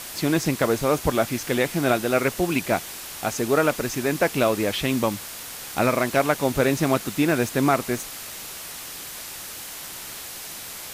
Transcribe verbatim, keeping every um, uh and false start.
Acciones encabezadas por la Fiscalía General de la República, asegura la presidenta Claudia Sheinbaum. Al arrancar la conferencia matutina de este martes,